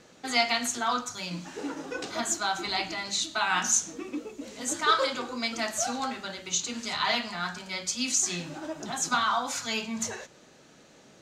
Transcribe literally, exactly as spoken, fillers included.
Ja ganz laut drehen. Das war vielleicht ein Spaß. Es kam eine Dokumentation über eine bestimmte Algenart in der Tiefsee. Das war aufregend.